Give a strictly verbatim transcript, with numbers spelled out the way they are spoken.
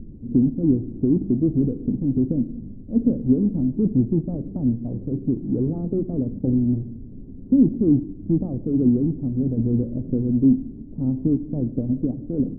群会有水土不服的情况出现。而且原厂不只是在半岛测试，也拉队到了东马，所以可以知道这个原厂内的这个 S M D 它是在转甲做了